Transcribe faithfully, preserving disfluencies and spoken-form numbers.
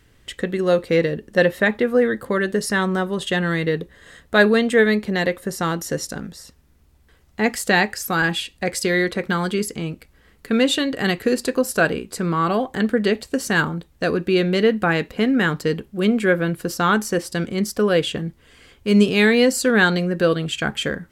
which could be located, that effectively recorded the sound levels generated by wind-driven kinetic facade systems. X T E C slash Exterior Technologies, Incorporated commissioned an acoustical study to model and predict the sound that would be emitted by a pin-mounted, wind-driven facade system installation in the areas surrounding the building structure.